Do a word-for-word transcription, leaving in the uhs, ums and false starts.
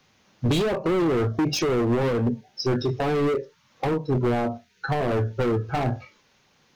The upper features one certified autograph card per pack.